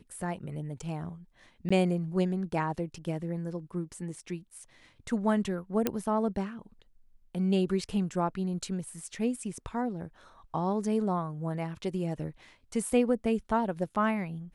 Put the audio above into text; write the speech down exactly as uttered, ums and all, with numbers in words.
excitement in the town. Men and women gathered together in little groups in the streets to wonder what it was all about. And neighbors came dropping into Missus Tracy's parlor all day long, one after the other, to say what they thought of the firing.